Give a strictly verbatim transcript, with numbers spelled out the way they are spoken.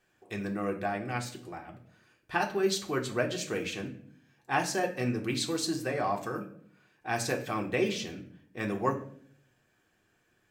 In the neurodiagnostic lab, pathways towards registration, asset and the resources they offer, asset foundation, and the work